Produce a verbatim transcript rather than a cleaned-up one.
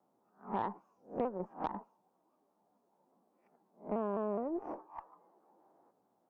class, service class. And